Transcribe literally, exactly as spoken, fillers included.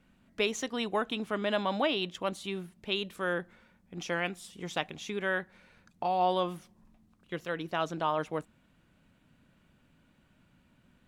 basically working for minimum wage once you've paid for insurance, your second shooter, all of your thirty thousand dollars worth.